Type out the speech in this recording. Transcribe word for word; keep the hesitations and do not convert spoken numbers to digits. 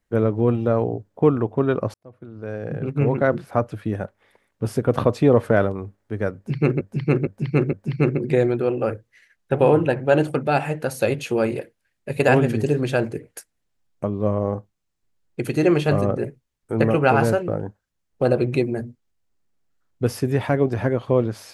جلاجولا وكله كل الأصناف ال- الكواكب بتتحط فيها. بس كانت خطيرة فعلا بجد. جامد والله. طب اقول مم. لك بقى، ندخل بقى على الحته الصعيد شويه. اكيد عارف قول لي. الفطير المشلتت. الله. الفطير المشلتت آه. ده تاكله المأكولات بالعسل بقى. ولا بالجبنه؟ بس دي حاجة ودي حاجة خالص.